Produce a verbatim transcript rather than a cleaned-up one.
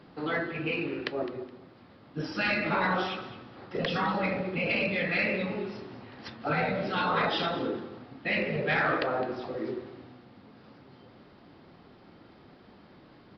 the learned behavior for you. The same harsh, controlling behavior they use, uh, it's not my children. They can verify this for you.